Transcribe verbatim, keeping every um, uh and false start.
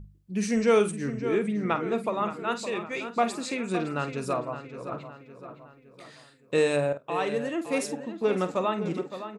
düşünce özgürlüğü, düşünce bilmem ne falan filan şey yapıyor. İlk başta şey üzerinden cezalandırıyorlar. Ee, ailelerin Facebook gruplarına falan girip